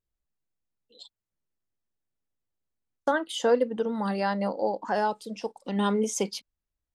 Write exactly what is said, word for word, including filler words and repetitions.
Sanki şöyle bir durum var, yani o hayatın çok önemli seçim